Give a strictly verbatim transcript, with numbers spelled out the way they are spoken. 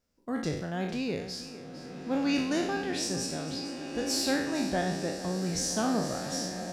or different ideas. When we live under systems that certainly benefit only some of us,